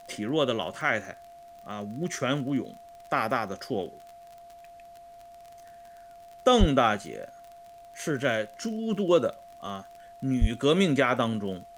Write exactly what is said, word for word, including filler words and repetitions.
体弱的老太太啊，无权无勇，大大的错误。邓大姐是在诸多的啊女革命家当中